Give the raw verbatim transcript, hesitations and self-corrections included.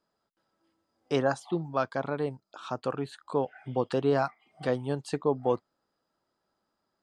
Eraztun bakarraren jatorrizko boterea gainontzeko botereekin elkartzen da.